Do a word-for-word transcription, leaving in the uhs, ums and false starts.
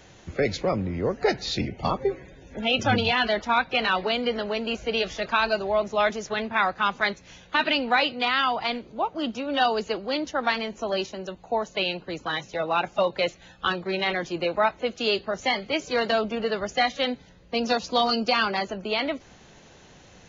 Fake's from New York. Good to see you, Poppy. Hey, Tony. Yeah, they're talking uh, wind in the windy city of Chicago, the world's largest wind power conference, happening right now. And what we do know is that wind turbine installations, of course, they increased last year. A lot of focus on green energy. They were up fifty-eight percent. This year, though, due to the recession, things are slowing down. As of the end of